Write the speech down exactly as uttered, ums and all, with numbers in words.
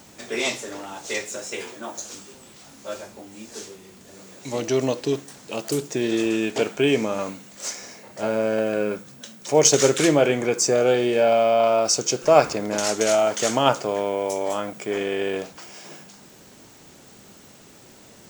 esperienza in una terza serie, no? Cosa convinto di... Buongiorno a, tut a tutti per prima. Eh, forse per prima ringrazierei la società che mi abbia chiamato, anche